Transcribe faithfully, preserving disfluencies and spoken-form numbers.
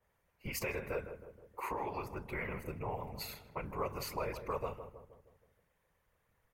He stated that cruel is the doom of the Norns when brother slays brother.